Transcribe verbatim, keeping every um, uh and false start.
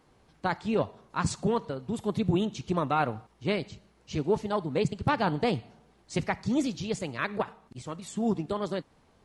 Tá aqui, ó, as contas dos contribuintes que mandaram. Gente, chegou o final do mês, tem que pagar, não tem? Você ficar quinze dias sem água, isso é um absurdo. Então nós não...